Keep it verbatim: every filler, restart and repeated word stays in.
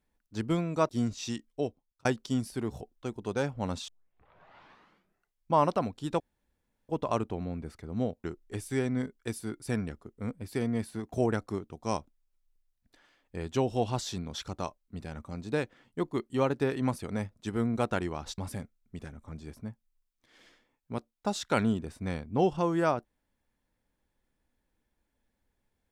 自分が禁止を解禁する法ということでお話。まああなたも聞いたことあると思うんですけども、 エスエヌエス 戦略、うん、エスエヌエス 攻略とか、えー、情報発信の仕方みたいな感じでよく言われていますよね。自分語りはしませんみたいな感じですね。まあ確かにですね、ノウハウや